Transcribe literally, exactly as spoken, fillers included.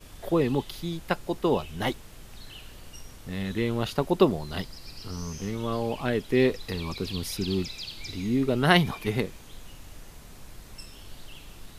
声も聞いたことはない。えー、電話したこともない。うん、電話をあえて、えー、私もする理由がないので、